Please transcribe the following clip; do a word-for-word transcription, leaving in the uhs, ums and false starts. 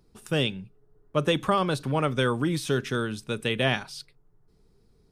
thing, but they promised one of their researchers that they'd ask.